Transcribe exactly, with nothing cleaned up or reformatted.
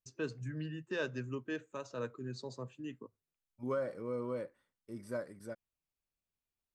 espèce d'humilité à développer face à la connaissance infinie, quoi. Ouais, ouais, ouais. Exact, exact.